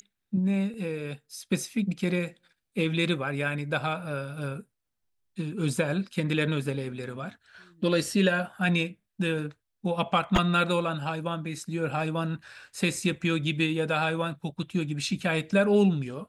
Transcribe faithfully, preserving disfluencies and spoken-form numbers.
ne e, spesifik bir kere evleri var. Yani daha e, e, özel, kendilerine özel evleri var. Hı hı. Dolayısıyla hani e, bu apartmanlarda olan hayvan besliyor, hayvan ses yapıyor gibi ya da hayvan kokutuyor gibi şikayetler olmuyor.